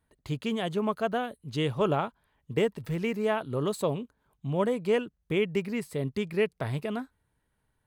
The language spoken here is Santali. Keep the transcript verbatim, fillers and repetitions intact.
ᱴᱷᱤᱠᱤᱧ ᱟᱸᱡᱚᱢ ᱟᱠᱟᱫᱟ ᱡᱮ ᱦᱚᱞᱟ ᱰᱮᱛᱷ ᱵᱷᱮᱞᱤ ᱨᱮᱭᱟᱜ ᱞᱚᱞᱚᱥᱚᱝ ᱢᱚᱲᱮ ᱜᱮᱞ ᱯᱮ ᱰᱤᱜᱨᱤ ᱥᱮᱱᱴᱤᱜᱨᱮᱰ ᱛᱟᱦᱮᱸ ᱠᱟᱱᱟ ?